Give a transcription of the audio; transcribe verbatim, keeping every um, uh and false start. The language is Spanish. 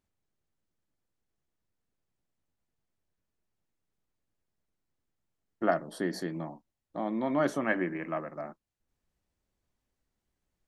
Claro, sí, sí, no. No, no, no, eso no es vivir, la verdad.